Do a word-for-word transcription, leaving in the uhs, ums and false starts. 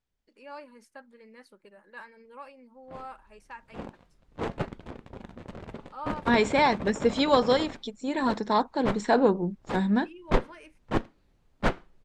ال إيه آي هيستبدل الناس وكده، لا انا من رأيي ان هو هيساعد اي حد بجد. اه في هيساعد، بس في وظائف كتير هتتعطل بسببه، فاهمة؟ في وظائف